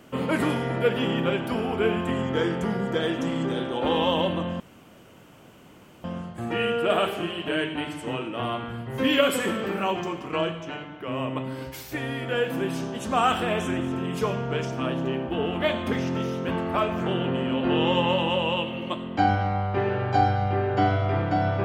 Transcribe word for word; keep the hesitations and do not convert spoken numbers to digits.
Hitler Fidel nicht so lahm, wir sind Braut und Bräutigam. Fidel frisch, ich mache es richtig und bestreich den Bogen tüchtig mit Californium.